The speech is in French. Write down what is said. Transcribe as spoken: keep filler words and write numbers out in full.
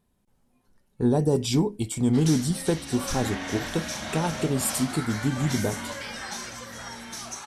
L'adagio est une mélodie faite de phrases courtes, caractéristique des débuts de Bach.